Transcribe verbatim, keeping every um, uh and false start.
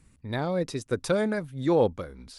Now it is the turn of your bones.